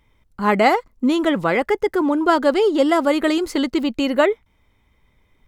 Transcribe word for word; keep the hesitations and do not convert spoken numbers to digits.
அட, நீங்கள் வழக்கத்துக்கு முன்பாகவே எல்லா வரிகளையும் செலுத்திவிட்டீர்கள்!